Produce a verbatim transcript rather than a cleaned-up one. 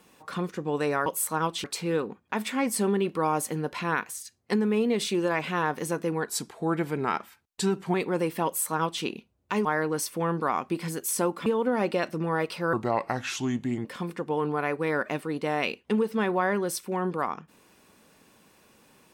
comfortable they are slouchy too. I've tried so many bras in the past, and the main issue that I have is that they weren't supportive enough, to the point where they felt slouchy. I wireless form bra because it's so comfortable. The older I get, the more I care about actually being comfortable in what I wear every day. And with my wireless form bra,